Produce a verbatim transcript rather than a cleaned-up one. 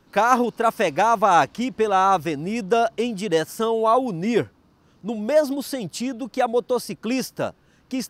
Carro trafegava aqui pela avenida em direção a Unir, no mesmo sentido que a motociclista que